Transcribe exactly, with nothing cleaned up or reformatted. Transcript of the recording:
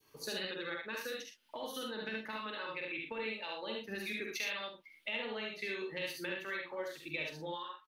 send him a direct message. Also in the pinned comment, I'm going to be putting a link to his YouTube channel and a link to his mentoring course if you guys want